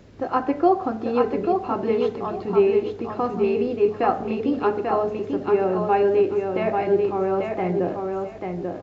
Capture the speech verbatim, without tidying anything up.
The article continued to be published on Today because maybe they felt making articles disappear violates their editorial standard.